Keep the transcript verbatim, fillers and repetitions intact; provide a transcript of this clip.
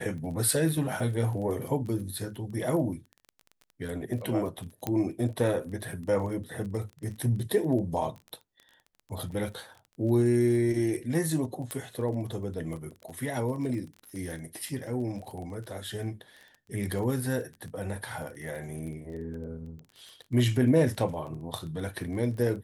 بحبه، بس عايز اقول حاجه، هو الحب ذاته بيقوي. يعني انتوا طبعا. ما تكون انت بتحبها وهي بتحبك، بت- بتقووا بعض، واخد بالك. ولازم يكون في احترام متبادل ما بينكم، في عوامل يعني كتير قوي مقومات عشان الجوازة تبقى ناجحة يعني. آه، مش بالمال طبعا، واخد بالك، المال ده